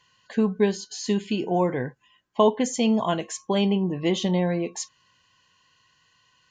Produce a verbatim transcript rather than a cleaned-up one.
Kubra's Sufi order, focusing on explaining the visionary experience.